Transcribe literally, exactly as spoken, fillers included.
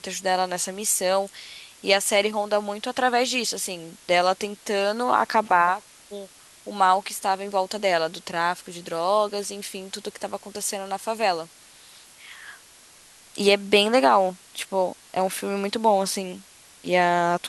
ajudar ela nessa missão. E a série ronda muito através disso, assim, dela tentando acabar com o mal que estava em volta dela, do tráfico de drogas, enfim, tudo que estava acontecendo na favela. E é bem legal, tipo, é um filme muito bom, assim. E a